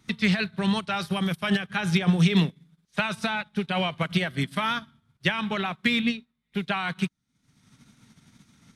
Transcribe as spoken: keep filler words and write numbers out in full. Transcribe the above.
Health promoters wamefanya kazi ya muhimu. Sasa tutawapatia vifaa. Jambo la pili, tutahakikisha